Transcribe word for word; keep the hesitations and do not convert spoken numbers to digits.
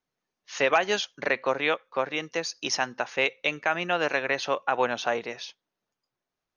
Ceballos recorrió Corrientes y Santa Fe en camino de regreso a Buenos Aires.